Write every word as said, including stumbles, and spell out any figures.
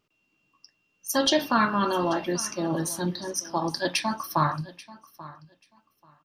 Such a farm on a larger scale is sometimes called a truck farm.